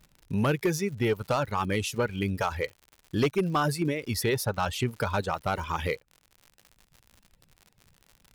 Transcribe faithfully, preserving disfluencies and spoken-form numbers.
مرکزی دیوتا رامیشور لنگا ہے، لیکن ماضی میں اسے سداشیو کہا جاتا رہا ہے۔